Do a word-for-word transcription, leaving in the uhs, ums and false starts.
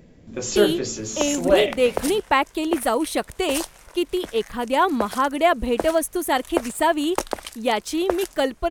ती एवढी देखणी पॅक केली जाऊ शकते की ती एखाद्या महागड्या भेटवस्तूसारखी दिसावी याची मी कल्पना